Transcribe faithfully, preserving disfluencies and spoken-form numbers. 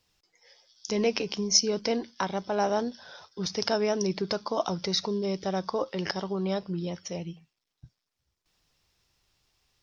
Denek ekin zioten arrapaladan ustekabean deitutako hauteskundeetarako elkarguneak bilatzeari.